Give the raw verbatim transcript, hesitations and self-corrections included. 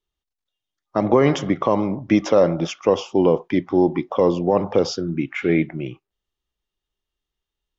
I'm going to become bitter and distrustful of people because one person betrayed me.